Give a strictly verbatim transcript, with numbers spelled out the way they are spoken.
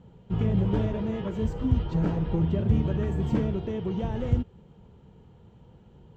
Que me muera me vas a escuchar, porque arriba desde el cielo te voy a alentar.